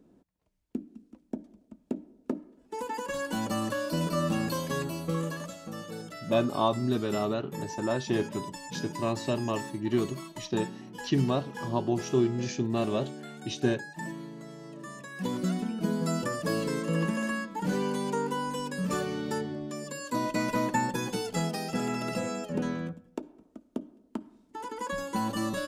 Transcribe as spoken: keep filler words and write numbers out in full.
Ben abimle beraber mesela şey yapıyorduk. İşte Transfermarkt'a giriyorduk. İşte kim var? Aha boşta oyuncu şunlar var. İşte